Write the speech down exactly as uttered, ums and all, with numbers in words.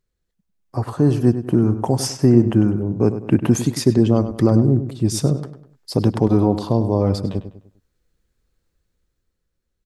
Après, je vais te conseiller de, bah, de te fixer déjà un planning qui est simple. Ça dépend de ton travail, ça dépend